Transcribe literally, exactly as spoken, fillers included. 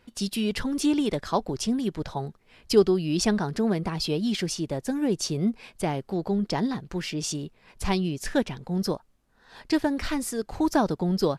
极具冲击力的考古经历不同，就读于香港中文大学艺术系的曾瑞琴在故宫展览部实习，参与策展工作。这份看似枯燥的工作，